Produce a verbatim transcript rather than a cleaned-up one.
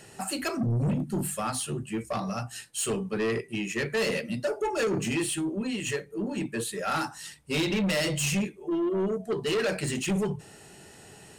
fica muito fácil de falar sobre I G P M. Então, como eu disse, o, I G, o I P C A, ele mede o poder aquisitivo